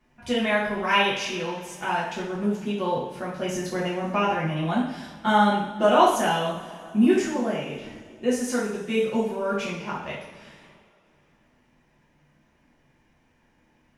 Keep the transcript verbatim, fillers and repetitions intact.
Captain America riot shields uh, to remove people from places where they weren't bothering anyone, um, but also mutual aid. This is sort of the big overarching topic.